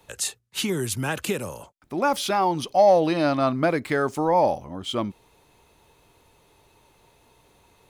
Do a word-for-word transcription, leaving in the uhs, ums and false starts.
Here's Matt Kittle. The left sounds all in on Medicare for all, or some